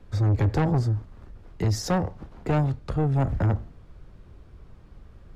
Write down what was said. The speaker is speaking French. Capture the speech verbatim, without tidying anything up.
soixante-quatorze et cent quatre-vingt-un.